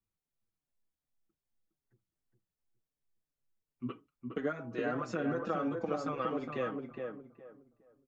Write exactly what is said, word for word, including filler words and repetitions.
ب- بجد يعني مثلا المتر عندكم مثلا عامل كام؟